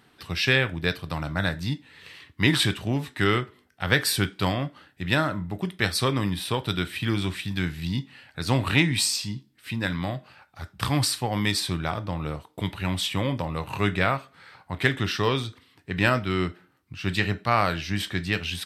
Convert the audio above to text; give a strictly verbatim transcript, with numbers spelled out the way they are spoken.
d'être cher ou d'être dans la maladie. Mais il se trouve que avec ce temps, eh bien, beaucoup de personnes ont une sorte de philosophie de vie. Elles ont réussi finalement à transformer cela dans leur compréhension, dans leur regard, en quelque chose, eh bien, de, je dirais pas jusque dire jusque